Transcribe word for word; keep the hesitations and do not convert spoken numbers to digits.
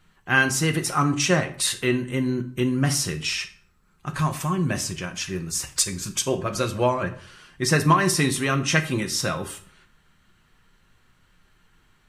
and see if it's unchecked in, in, in message. I can't find message actually in the settings at all. Perhaps that's why. It says mine seems to be unchecking itself.